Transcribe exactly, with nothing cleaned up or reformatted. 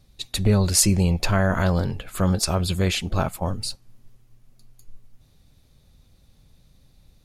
to be able to see the entire island from its observation platforms.